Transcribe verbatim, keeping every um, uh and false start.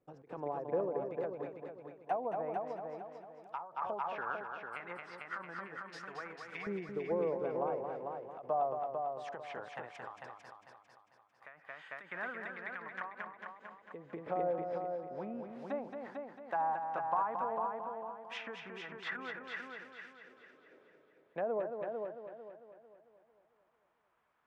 has become a liability because we elevate our culture and its hermeneutics, the way it views the world and life, above Scripture and its content. I think another reason it's become a problem is because we think that the Bible should be intuitive. In other words, in other words